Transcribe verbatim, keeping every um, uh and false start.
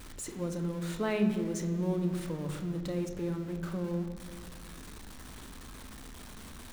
as it was an old flame he was in mourning for from the days beyond recall.